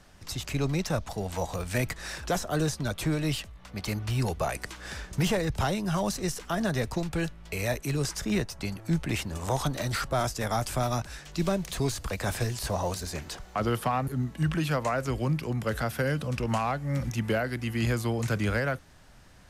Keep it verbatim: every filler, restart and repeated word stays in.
siebzig Kilometer pro Woche weg. Das alles natürlich mit dem Biobike. Michael Peinghaus ist einer der Kumpel. Er illustriert den üblichen Wochenendspaß der Radfahrer, die beim T U S Breckerfeld zu Hause sind. Also wir fahren üblicherweise rund um Breckerfeld und um Hagen, die Berge, die wir hier so unter die Räder